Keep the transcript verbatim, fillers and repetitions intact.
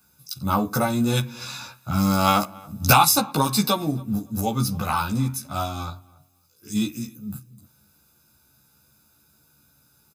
na Ukrajine. Dá sa proti tomu vôbec brániť?